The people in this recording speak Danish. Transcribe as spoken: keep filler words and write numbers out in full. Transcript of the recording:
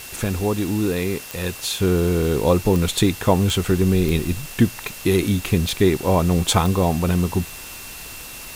fandt hurtigt ud af, at øh, Aalborg Universitet kom jo selvfølgelig med en, et dybt A I-kendskab og nogle tanker om, hvordan man kunne